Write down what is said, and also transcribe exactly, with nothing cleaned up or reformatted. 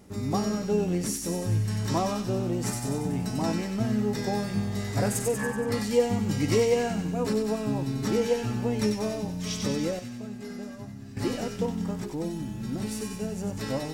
Молодой листой, молодой листой, маминой рукой расскажу друзьям, где я побывал, где я воевал, что я повидал, и о том, как он навсегда запал.